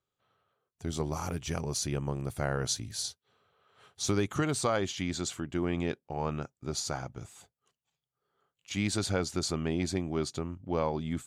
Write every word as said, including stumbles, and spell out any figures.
There's a lot of jealousy among the Pharisees. So they criticize Jesus for doing it on the Sabbath. Jesus has this amazing wisdom. Well, you